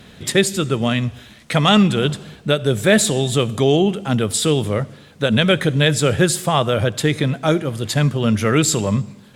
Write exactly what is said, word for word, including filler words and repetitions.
He tasted the wine, commanded that the vessels of gold and of silver that Nebuchadnezzar his father had taken out of the temple in Jerusalem